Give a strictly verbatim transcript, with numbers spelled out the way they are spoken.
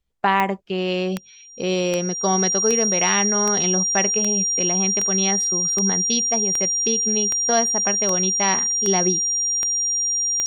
parques, eh, me- como me tocó ir en verano, en los parques este, la gente ponía su- sus mantitas y hacer picnic, toda esa parte bonita la vi.